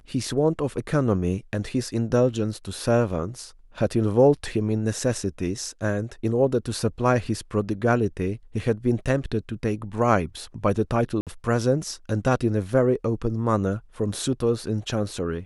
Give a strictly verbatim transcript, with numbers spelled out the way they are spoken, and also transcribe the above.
His want of economy and his indulgence to servants had involved him in necessities, and, in order to supply his prodigality, he had been tempted to take bribes by the title of presents, and that in a very open manner, from suitors in chancery.